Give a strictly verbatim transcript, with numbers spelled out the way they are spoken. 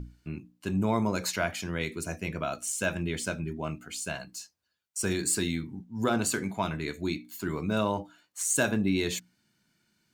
the normal extraction rate was, I think, about seventy or seventy-one percent. So, so you run a certain quantity of wheat through a mill, seventy-ish